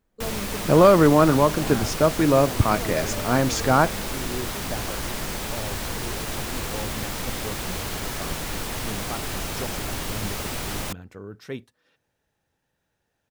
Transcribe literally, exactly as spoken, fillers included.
Hello, everyone, and welcome to the Stuff We Love podcast. I am Scott. Retreat.